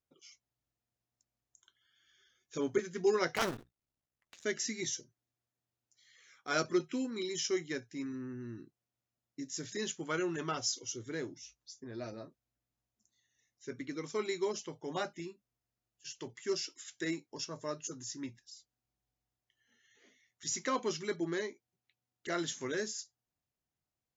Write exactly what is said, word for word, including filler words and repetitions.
Θα μου πείτε τι μπορούν να κάνουν και θα εξηγήσω. Αλλά προτού μιλήσω για, την... για τις ευθύνες που βαραίνουν εμάς ως Εβραίους στην Ελλάδα, θα επικεντρωθώ λίγο στο κομμάτι στο ποιος φταίει όσον αφορά τους αντισημίτες. Φυσικά, όπως βλέπουμε και άλλες φορές,